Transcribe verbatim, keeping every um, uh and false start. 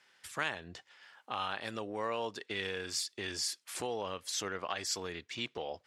friend, uh, and the world is is full of sort of isolated people.